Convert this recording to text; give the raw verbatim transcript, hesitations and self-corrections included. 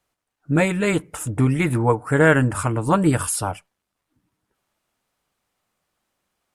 Ma yella yeṭṭef-d ulli d wakraren xelḍen, yexser.